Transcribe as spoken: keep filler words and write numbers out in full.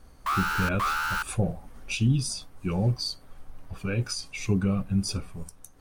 Prepared are four: cheese, yolks of eggs, sugar, and saffron.